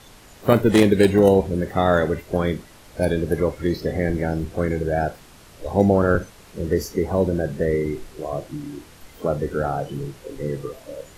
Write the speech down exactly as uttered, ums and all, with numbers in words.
confronted the individual in the car, at which point that individual produced a handgun, pointed it at the homeowner, and basically held him at bay while he fled the garage in the neighborhood.